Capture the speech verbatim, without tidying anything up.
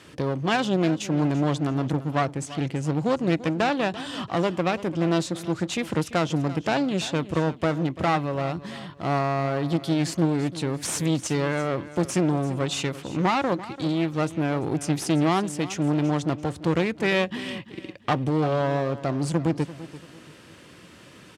обмеженим, чому не можна надрукувати скільки завгодно і так далі. Але давайте для наших слухачів розкажемо детальніше про певні правила, які існують в світі поціновувачів марок і, власне, оці всі нюанси, чому не можна повторити або там зробити